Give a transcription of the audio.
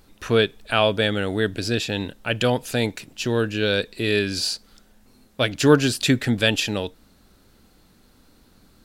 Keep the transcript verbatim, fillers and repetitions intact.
put Alabama in a weird position. I don't think Georgia is like Georgia's too conventional